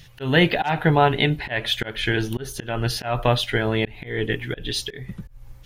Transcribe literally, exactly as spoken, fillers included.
The Lake Acraman Impact Structure is listed on the South Australian Heritage Register.